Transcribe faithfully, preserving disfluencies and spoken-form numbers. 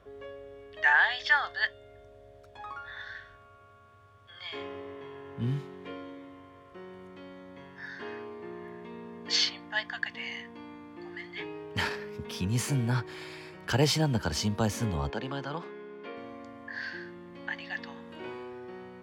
大丈夫。ねえ。ん？心配かけてごめんね。気にすんな。彼氏なんだから心配すんのは当たり前だろ。